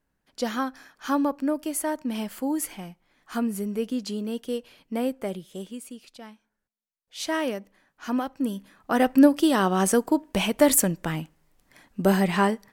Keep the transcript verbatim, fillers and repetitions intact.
जहाँ हम अपनों के साथ महफूज हैं, हम जिंदगी जीने के नए तरीके ही सीख जाएं। शायद हम अपनी और अपनों की आवाज़ों को बेहतर सुन पाएं। बहरहाल